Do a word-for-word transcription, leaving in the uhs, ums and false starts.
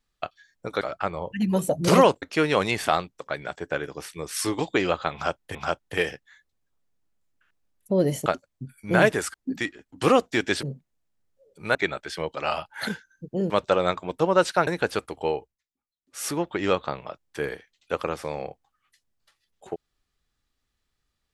なんか、あの、ありますプロね。って急にお兄さんとかになってたりとかするの、すごく違和感があって、あって、そうですね。あ、うん。ないですかって、ブロって言ってしうん。まう、なきゃなってしまうから、うん。まったらなんかもう友達関係何かちょっとこう、すごく違和感があって、だからその、こ